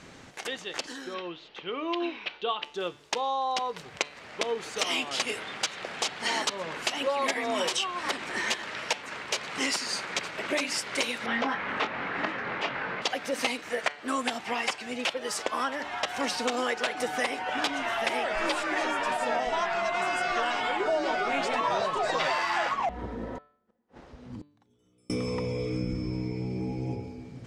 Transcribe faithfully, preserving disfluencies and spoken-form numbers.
Physics goes to Doctor Bob Bossard. Thank you. Bravo, Thank bravo. you very much. This is the greatest day of my life. I'd like to thank the Nobel Prize Committee for this honor. First of all, I'd like to thank... thank